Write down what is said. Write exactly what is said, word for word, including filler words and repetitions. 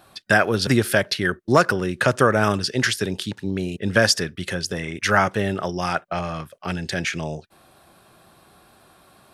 That was the effect here. Luckily, Cutthroat Island is interested in keeping me invested because they drop in a lot of unintentional